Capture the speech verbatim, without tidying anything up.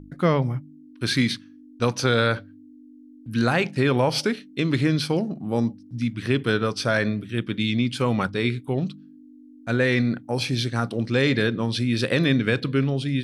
komen. Precies. Dat uh, lijkt heel lastig in beginsel. Want die begrippen, dat zijn begrippen die je niet zomaar tegenkomt. Alleen als je ze gaat ontleden, dan zie je ze en in de wettenbundel zie je